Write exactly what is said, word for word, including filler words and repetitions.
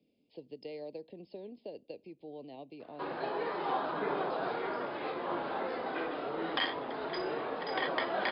of the day. Are there concerns that, that people will now be on the ballot?